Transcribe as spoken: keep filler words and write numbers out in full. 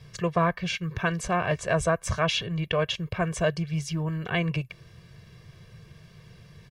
slowakischen Panzer als Ersatz rasch in die deutschen Panzerdivisionen eingegriffen.